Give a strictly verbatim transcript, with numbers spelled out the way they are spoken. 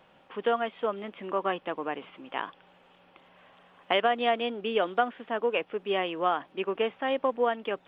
부정할 수 없는 증거가 있다고 말했습니다. 알바니아는 미 연방수사국 에프비아이와 미국의 사이버 보안 기업